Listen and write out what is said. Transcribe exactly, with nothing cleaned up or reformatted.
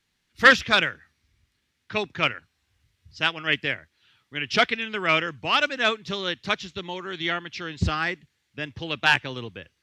First cutter, cope cutter. It's that one right there. We're going to chuck it into the router, bottom it out until it touches the motor, the armature inside, then pull it back a little bit.